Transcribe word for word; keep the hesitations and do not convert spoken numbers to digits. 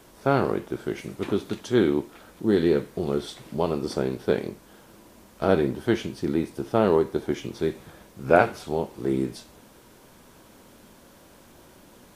thyroid deficient, because the two really are almost one and the same thing. Iodine deficiency leads to thyroid deficiency. That's what leads